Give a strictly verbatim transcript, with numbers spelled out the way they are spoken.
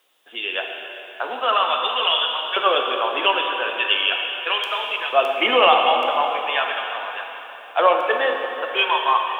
ရှိတယ်ဗျအခုကလာမှာသုံးလုံးလောက်တက်တော့ဆိုတော့ဒီလောက်နဲ့ချက်တယ်ဖြစ်နေပြီဗျကျွန်တော်တောင်းနေတာကလီလိုလာအောင်တစ်ပေါင်းနဲ့တရားပဲတောင်းတာပါဗျအဲ့တော့ဒီနေ့အတွင်းမှာ